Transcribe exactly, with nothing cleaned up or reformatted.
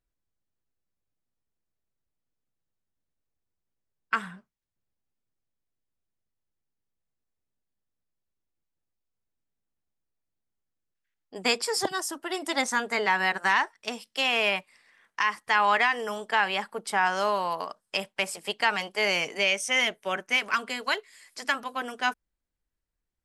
Ah, de hecho suena súper interesante. La verdad es que hasta ahora nunca había escuchado específicamente de, de ese deporte, aunque igual yo tampoco nunca